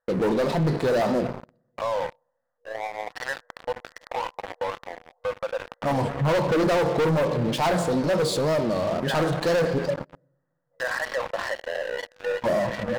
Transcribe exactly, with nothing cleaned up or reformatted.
برضه انا بحب الكاري عموما. اه اه هو الكاري ده هو الكورما، مش عارف والله، بس هو ما- مش عارف الكاري. ده حاجة وده حاجة. اه